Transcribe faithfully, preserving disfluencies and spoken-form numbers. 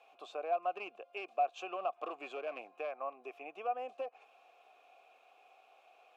Real Madrid e Barcellona provvisoriamente, eh, non definitivamente.